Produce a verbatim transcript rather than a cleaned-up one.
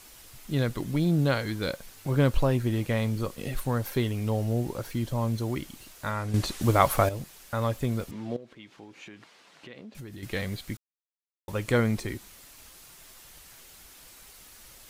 you know, but we know that we're going to play video games if we're feeling normal a few times a week and without fail. And I think that more people should get into video games because they're going to.